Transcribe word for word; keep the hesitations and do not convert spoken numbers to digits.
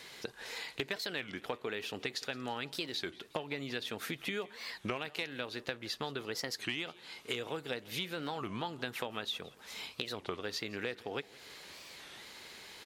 Les personnels des trois collèges sont extrêmement inquiets de cette organisation future dans laquelle leurs établissements devraient s'inscrire et regrettent vivement le manque d'informations. Ils ont adressé une lettre au recteur